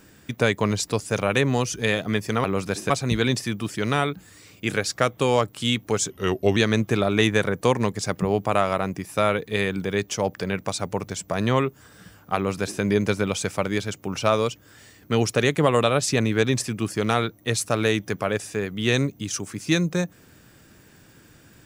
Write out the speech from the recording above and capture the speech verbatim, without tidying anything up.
Y con esto cerraremos. Eh, mencionaba los descensos a nivel institucional y rescato aquí, pues eh, obviamente la ley de retorno que se aprobó para garantizar el derecho a obtener pasaporte español a los descendientes de los sefardíes expulsados. Me gustaría que valoraras si a nivel institucional esta ley te parece bien y suficiente.